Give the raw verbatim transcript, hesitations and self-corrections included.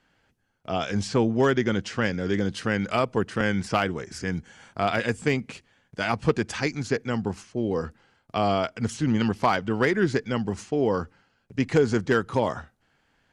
Uh, and so where are they going to trend? Are they going to trend up or trend sideways? And uh, I, I think that I'll put the Titans at number four, uh, excuse me, number five, the Raiders at number four because of Derek Carr.